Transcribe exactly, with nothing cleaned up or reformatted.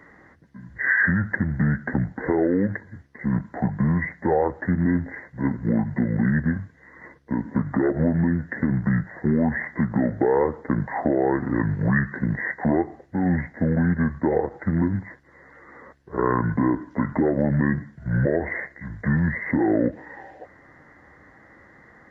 She can be compelled to produce documents that were deleted, that the government can be forced to go back and try and reconstruct those deleted documents, and that the government must do so